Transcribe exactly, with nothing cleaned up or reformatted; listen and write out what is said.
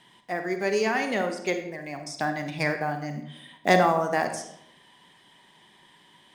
Everybody I know is getting their nails done and hair done and and all of that.